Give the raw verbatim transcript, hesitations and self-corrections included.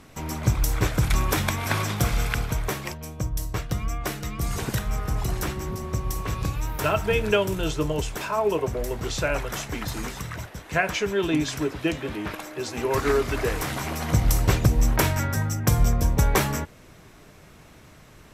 Not being known as the most palatable of the salmon species, catch and release with dignity is the order of the day.